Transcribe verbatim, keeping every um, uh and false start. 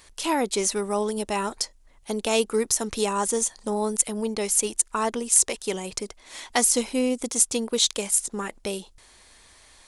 Carriages were rolling about, and gay groups on piazzas, lawns, and window seats idly speculated as to who the distinguished guests might be.